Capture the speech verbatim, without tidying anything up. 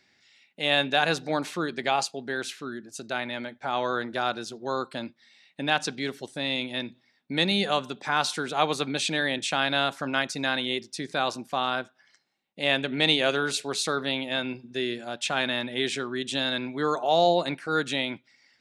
And that has borne fruit. The gospel bears fruit. It's a dynamic power, and God is at work, and, and that's a beautiful thing. And many of the pastors, I was a missionary in China from nineteen ninety-eight to two thousand five, and many others were serving in the uh, China and Asia region, and we were all encouraging